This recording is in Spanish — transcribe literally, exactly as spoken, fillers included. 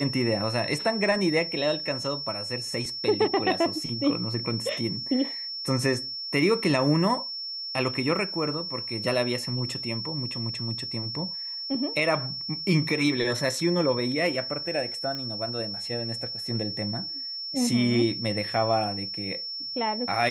Excelente idea. O sea, es tan gran idea que le ha alcanzado para hacer seis películas o cinco, Sí, no sé cuántas tiene. sí. Entonces, te digo que la uno, a lo que yo recuerdo, porque ya la vi hace mucho tiempo, mucho, mucho, mucho tiempo, Ujú. era increíble. O sea, si uno lo veía y aparte era de que estaban innovando demasiado en esta cuestión del tema, Ujú. sí me dejaba de que, Claro. ay,